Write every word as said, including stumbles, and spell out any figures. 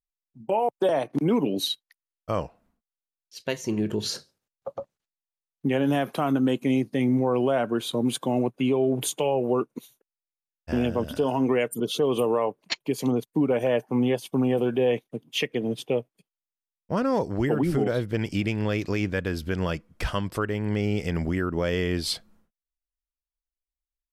Balzac noodles. Oh. Spicy noodles. Yeah, I didn't have time to make anything more elaborate, so I'm just going with the old stalwart. And uh, if I'm still hungry after the show's over, I'll get some of this food I had from yes from the other day, like chicken and stuff. Well, I know what weird we food will. I've been eating lately that has been like comforting me in weird ways.